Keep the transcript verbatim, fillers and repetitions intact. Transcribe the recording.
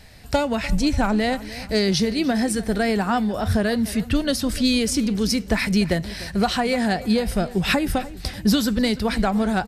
وحديث على جريمة هزت الرأي العام مؤخرا في تونس وفي سيدي بوزيد تحديدا، ضحاياها يافا وحيفا، زوز بنات، واحدة عمرها